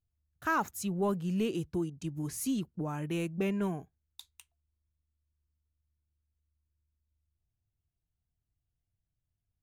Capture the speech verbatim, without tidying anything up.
C A F ti wọ́gi lé ètò ìdìbò sí ipò ààrẹ ẹgbẹ́ náà.